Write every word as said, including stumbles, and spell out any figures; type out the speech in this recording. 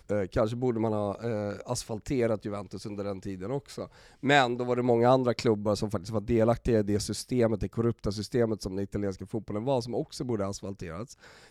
Eh, kanske borde man ha eh, asfalterat Juventus under den tiden också. Men då var det många andra klubbar som faktiskt var delaktiga i det systemet, det korrupta systemet som den italienska fotbollen var, som också borde ha asfalterats.